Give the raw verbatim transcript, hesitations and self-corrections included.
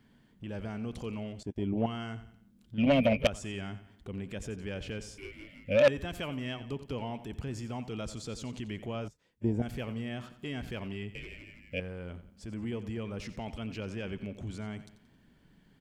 Il avait un autre nom, c'était loin, loin dans le passé, hein, comme les cassettes V H S. Elle est infirmière, doctorante et présidente de l'Association québécoise des infirmières et infirmiers. Euh, c'est the real deal, là, je ne suis pas en train de jaser avec mon cousin